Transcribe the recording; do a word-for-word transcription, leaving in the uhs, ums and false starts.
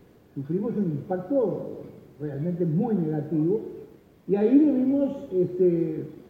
Sufrimos un impacto realmente muy negativo y ahí debimos este,